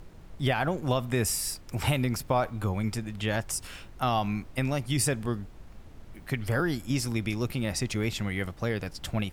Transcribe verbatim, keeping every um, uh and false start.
Yeah, I don't love this landing spot going to the Jets. Um, and like you said, we're could very easily be looking at a situation where you have a player that's twenty